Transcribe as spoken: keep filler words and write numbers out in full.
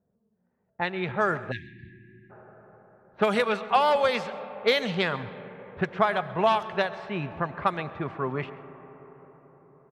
And he heard that. So it was always in him to try to block that seed from coming to fruition.